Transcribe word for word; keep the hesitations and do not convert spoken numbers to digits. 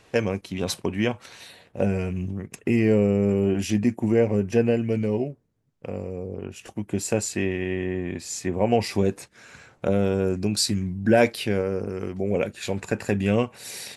hein, qui vient se produire. Euh, et euh, j'ai découvert Janelle Monáe. Euh, je trouve que ça, c'est c'est vraiment chouette. Euh, donc c'est une black, euh, bon voilà, qui chante très très bien.